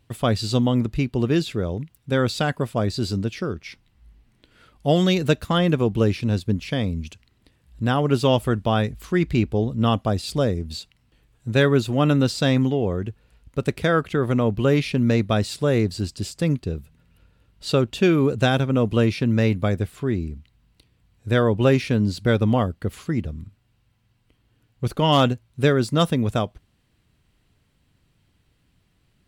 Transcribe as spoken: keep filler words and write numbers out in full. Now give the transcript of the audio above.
sacrifices among the people of Israel, there are sacrifices in the church. Only the kind of oblation has been changed. Now it is offered by free people, not by slaves. There is one and the same Lord, but the character of an oblation made by slaves is distinctive. So too that of an oblation made by the free. Their oblations bear the mark of freedom. With God there is nothing without